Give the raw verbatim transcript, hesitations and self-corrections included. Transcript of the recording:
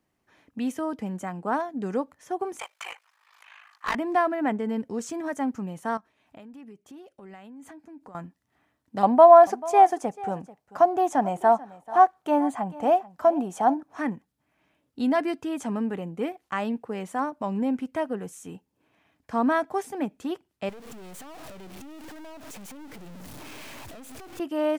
미소 된장과 누룩 소금 세트, 아름다움을 만드는 우신 화장품에서 앤디뷰티 온라인 상품권, 넘버원 숙취해소 제품 컨디션에서 확 깬 상태 컨디션 환, 이너뷰티 전문 브랜드 아임코에서 먹는 비타글로시, 더마 코스메틱 엘피에서 엘이디 토너 재생크림, 에스테틱의